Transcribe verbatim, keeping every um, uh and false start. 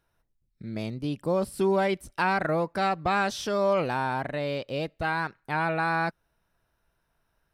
Mendiko zuaitz arroka baso larre eta alak.